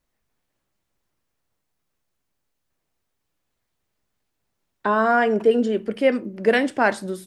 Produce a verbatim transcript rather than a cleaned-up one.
Ah, entendi. Porque grande parte dos,